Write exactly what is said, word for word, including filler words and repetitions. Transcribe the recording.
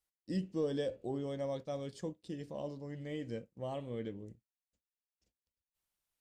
İlk böyle oyun oynamaktan böyle çok keyif aldığın oyun neydi? Var mı öyle bir oyun?